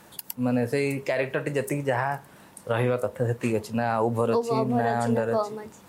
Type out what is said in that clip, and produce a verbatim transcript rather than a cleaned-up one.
माने से character T जति जहा रहिबा कथा सेति अछि ना ओभर अछि ना अंडर अछि